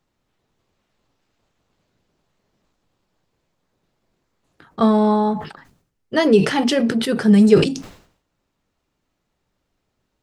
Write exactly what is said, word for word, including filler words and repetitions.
哦，那你看这部剧可能有一